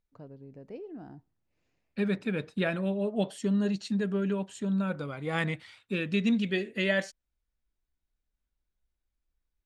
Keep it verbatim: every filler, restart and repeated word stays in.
kadarıyla, değil mi? Evet, evet, yani o, o opsiyonlar içinde böyle opsiyonlar da var. Yani e, dediğim gibi eğer